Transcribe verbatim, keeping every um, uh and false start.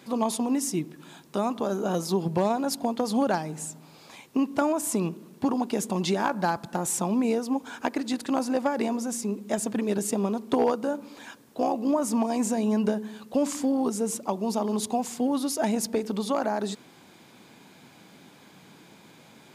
do nosso município, tanto as, as urbanas quanto as rurais. Então, assim, por uma questão de adaptação mesmo, acredito que nós levaremos assim essa primeira semana toda com algumas mães ainda confusas, alguns alunos confusos a respeito dos horários.